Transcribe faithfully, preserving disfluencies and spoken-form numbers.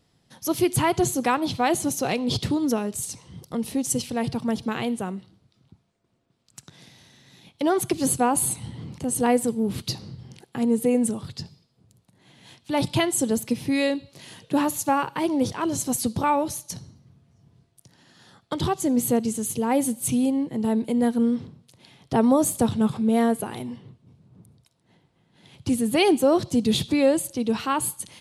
So viel Zeit, dass du gar nicht weißt, was du eigentlich tun sollst und fühlst dich vielleicht auch manchmal einsam. In uns gibt es was, das leise ruft, eine Sehnsucht. Vielleicht kennst du das Gefühl, du hast zwar eigentlich alles, was du brauchst, und trotzdem ist ja dieses leise Ziehen in deinem Inneren, da muss doch noch mehr sein. Diese Sehnsucht, die du spürst, die du hast,